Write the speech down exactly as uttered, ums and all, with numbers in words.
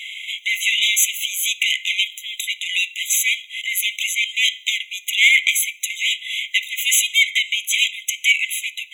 La violence physique à l'encontre de l'autre personne représente un arbitraire et sectoriel. La professionnelle des médias ont été une fois de